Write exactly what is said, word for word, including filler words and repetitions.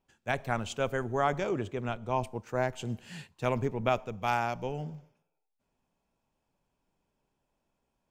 that kind of stuff everywhere I go, just giving out gospel tracts and telling people about the Bible.